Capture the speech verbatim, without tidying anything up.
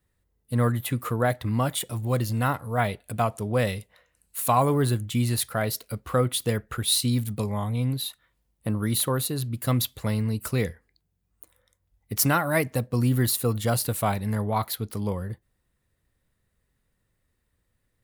in order to correct much of what is not right about the way followers of Jesus Christ approach their perceived belongings and resources becomes plainly clear. It's not right that believers feel justified in their walks with the Lord.